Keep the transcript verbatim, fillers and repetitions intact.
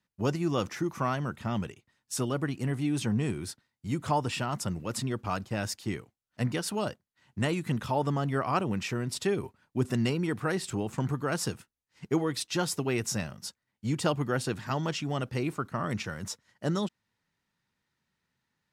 Whether you love true crime or comedy, celebrity interviews or news, you call the shots on what's in your podcast queue. And guess what? Now you can call them on your auto insurance too with the Name Your Price tool from Progressive. It works just the way it sounds. You tell Progressive how much you want to pay for car insurance, and they'll